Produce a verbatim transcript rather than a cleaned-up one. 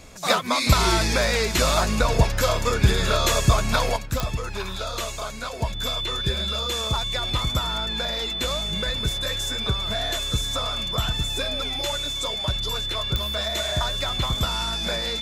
Got my mind made up. I know I'm covered in love. I know I'm covered in love. I know I'm covered in love. I got my mind made up. Made mistakes in the past. The sun rises in the morning, so my joy's coming fast. I got my mind made up.